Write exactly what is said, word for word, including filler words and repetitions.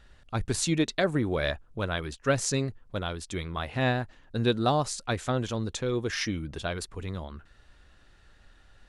I pursued it everywhere, when I was dressing, when I was doing my hair, and at last I found it on the toe of a shoe that I was putting on.